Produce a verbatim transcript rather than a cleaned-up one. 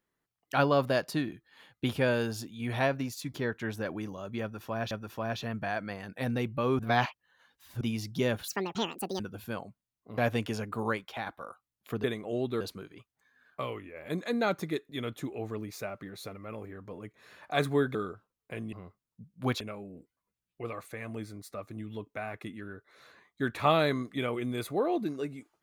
I love that too, because you have these two characters that we love. You have the Flash, you have the Flash and Batman, and they both have these gifts from their parents at the end of the film. Which I think is a great capper for the getting older this movie. Oh yeah, and and not to get you know too overly sappy or sentimental here, but like as we're and you know, which you know with our families and stuff, and you look back at your your time you know in this world, and like you.